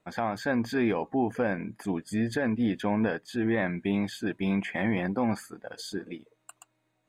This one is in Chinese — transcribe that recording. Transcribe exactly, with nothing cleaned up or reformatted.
上甚至有部分阻击阵地中的志愿兵士兵全员冻死的事例。